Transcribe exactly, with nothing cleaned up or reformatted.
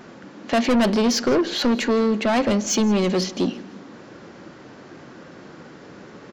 Fairfield Methodist School, Soo Chow Drive and Sim University.